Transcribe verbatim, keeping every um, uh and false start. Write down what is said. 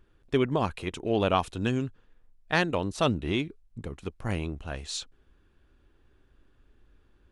They would market all that afternoon, and on Sunday go to the praying place.